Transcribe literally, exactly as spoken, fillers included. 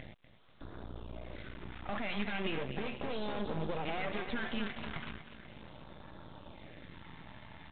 Okay, you're going to need a big pan. I'm going to add your turkey.